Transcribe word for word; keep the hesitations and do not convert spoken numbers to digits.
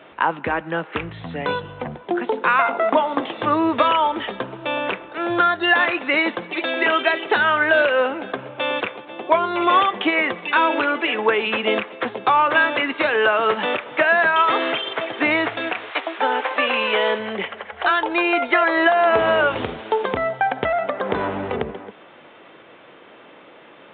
I've got nothing to say, 'cause I won't move on. Not like this, we still got time, love. One more kiss, I will be waiting, 'cause all I need is your love. Girl, this is not the end. I need your love.